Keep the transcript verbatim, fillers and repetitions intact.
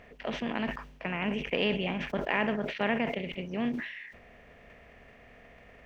اصلا انا كان عندي اكتئاب يعني، فكنت قاعده بتفرج على التلفزيون